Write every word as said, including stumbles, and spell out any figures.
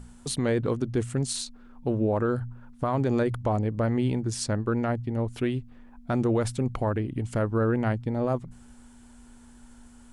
was made of the difference of water found in Lake Bonney by me in December nineteen oh three and the Western Party in February nineteen eleven.